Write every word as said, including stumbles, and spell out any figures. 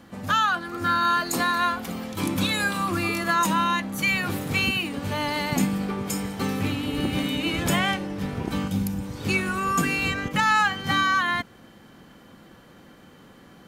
All of my love, you with a heart to feel it, feel it. You in the light.